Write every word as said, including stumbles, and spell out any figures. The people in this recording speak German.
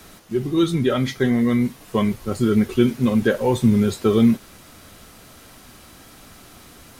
Wir begrüßen die Anstrengungen von Präsident Clinton und der Außenministerin.